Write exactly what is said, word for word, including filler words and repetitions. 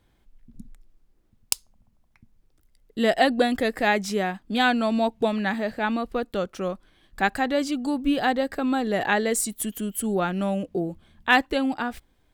Le egbeŋkekea dzia, míanɔ mɔ kpɔm na xexea me ƒe tɔtrɔ. Kakaɖedzi gobii aɖeke mele ale si tututu wòanɔ ŋu o. Ate ŋu af...